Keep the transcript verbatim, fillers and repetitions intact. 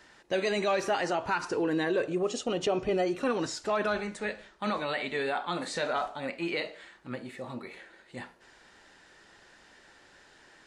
There we go then, guys, that is our pasta all in there. Look, you will just want to jump in there, you kind of want to skydive into it. I'm not going to let you do that. I'm going to serve it up, I'm going to eat it and make you feel hungry. Yeah.